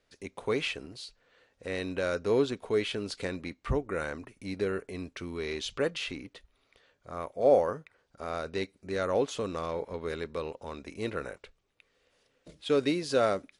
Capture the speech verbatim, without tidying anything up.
equations, and uh, those equations can be programmed either into a spreadsheet uh, or uh, they, they are also now available on the internet. So these uh,